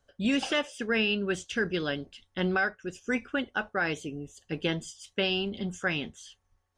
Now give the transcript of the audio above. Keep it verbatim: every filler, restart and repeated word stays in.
Yusef's reign was turbulent and marked with frequent uprisings against Spain and France.